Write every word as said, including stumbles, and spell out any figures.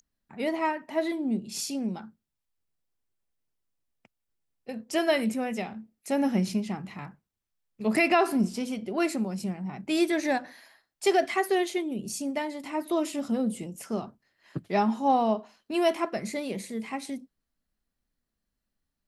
因为她她是女性嘛。呃，真的，你听我讲，真的很欣赏她。我可以告诉你这些为什么我欣赏她。第一就是这个她虽然是女性，但是她做事很有决策。然后因为她本身也是，她是